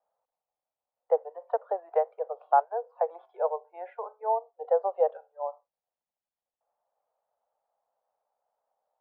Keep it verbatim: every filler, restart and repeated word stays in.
Der Ministerpräsident Ihres Landes verglich die Europäische Union mit der Sowjetunion.